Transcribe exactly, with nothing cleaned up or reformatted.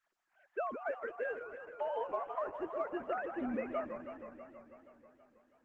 So I present all of our artists are designed to make our